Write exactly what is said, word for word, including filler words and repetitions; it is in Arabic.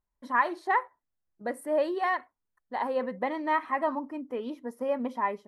مش عايشة، بس هي، لا هي بتبان انها حاجة ممكن تعيش بس هي مش عايشة.